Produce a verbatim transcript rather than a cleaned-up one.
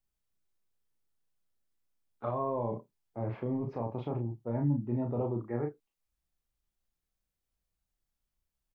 اه، ألفين وتسعتاشر فاهم الدنيا ضربت جامد.